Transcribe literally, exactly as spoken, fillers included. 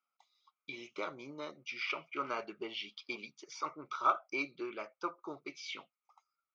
Il termine du championnat de Belgique élite sans contrat et de la Top compétition.